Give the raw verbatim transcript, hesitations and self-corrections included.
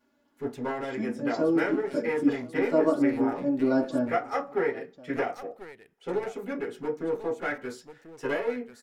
For tomorrow night against the Dallas Mavericks, Anthony Davis, meanwhile, got upgraded to doubtful. So there's some good news. Went through a full practice today.